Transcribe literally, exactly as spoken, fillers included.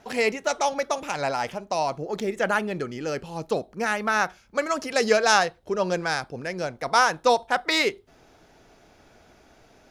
โอเคที่จะต้องไม่ต้องผ่านหลายๆขั้นตอนผมโอเคที่จะได้เงินเดี๋ยวนี้เลยพอจบง่ายมากมันไม่ต้องคิดอะไรเยอะเลยคุณเอาเงินมาผมได้เงินกลับบ้านจบแฮปปี้